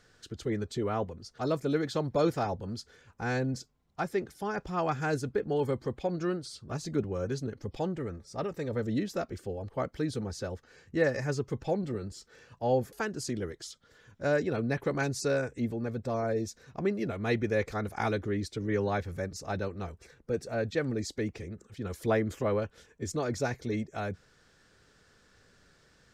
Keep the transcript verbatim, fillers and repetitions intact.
between the two albums. I love the lyrics on both albums, and I think Firepower has a bit more of a preponderance. That's a good word, isn't it? Preponderance. I don't think I've ever used that before. I'm quite pleased with myself. Yeah, it has a preponderance of fantasy lyrics. Uh, you know, Necromancer, Evil Never Dies. I mean, you know, maybe they're kind of allegories to real life events. I don't know. But uh, generally speaking, you know, Flamethrower is not exactly... Uh,